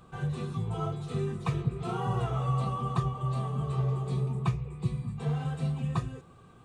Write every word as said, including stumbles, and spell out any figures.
I just want you to know.